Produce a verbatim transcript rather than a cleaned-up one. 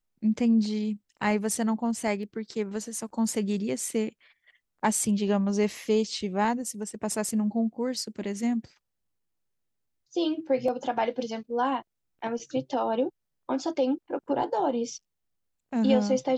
Entendi. Aí você não consegue, porque você só conseguiria ser, assim, digamos, efetivada se você passasse num concurso, por exemplo? Sim, porque eu trabalho, por exemplo, lá é um escritório onde só tem procuradores. E eu sou Aham. estagiária